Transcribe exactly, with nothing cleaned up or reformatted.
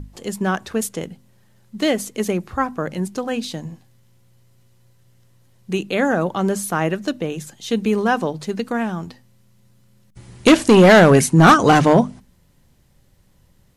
is not twisted. This is a proper installation. The arrow on the side of the base should be level to the ground. If the arrow is not level,